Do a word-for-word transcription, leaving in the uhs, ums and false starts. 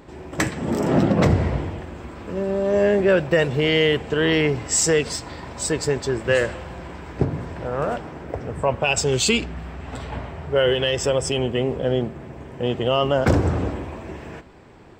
And got a dent here, three, six, six inches there. All right, the front passenger seat, very nice. I don't see anything, any, anything on that.